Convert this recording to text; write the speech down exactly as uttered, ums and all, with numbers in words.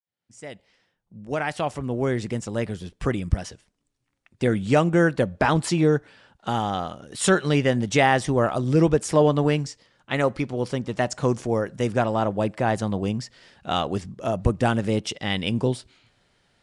He said, what I saw from the Warriors against the Lakers was pretty impressive. They're younger, they're bouncier, uh, certainly than the Jazz, who are a little bit slow on the wings. I know people will think that that's code for they've got a lot of white guys on the wings uh, with uh, Bogdanovic and Ingles.